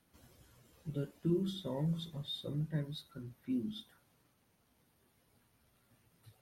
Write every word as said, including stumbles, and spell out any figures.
The two songs are sometimes confused.